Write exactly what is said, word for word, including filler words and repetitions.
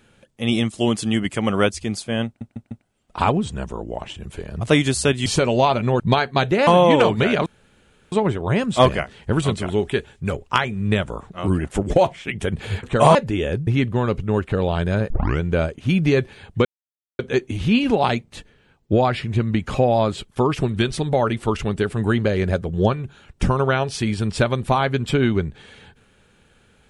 Any influence in you becoming a Redskins fan? I was never a Washington fan. I thought you just said you, you said a lot of North. My my dad, oh, you know okay. me. I was, I was always a Rams fan. Okay. Ever since okay. I was a little kid. No, I never okay. rooted for Washington. Carolina uh, did. He had grown up in North Carolina, and uh, he did. But he liked Washington because first when Vince Lombardi first went there from Green Bay and had the one turnaround season, seven five and two, and